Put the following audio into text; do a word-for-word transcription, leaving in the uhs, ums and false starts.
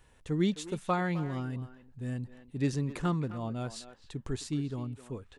To reach the firing line, then, it is incumbent on us to proceed on foot.